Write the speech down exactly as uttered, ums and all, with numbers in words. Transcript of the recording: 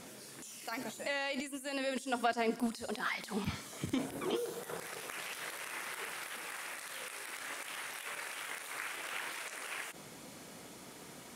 Dankeschön. Äh, in diesem Sinne, wir wünschen noch weiterhin gute Unterhaltung.